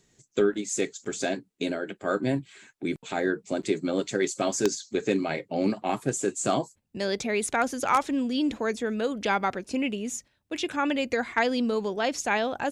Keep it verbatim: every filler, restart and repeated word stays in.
thirty-six percent in our department. We've hired plenty of military spouses within my own office itself. Military spouses often lean towards remote job opportunities, which accommodate their highly mobile lifestyle as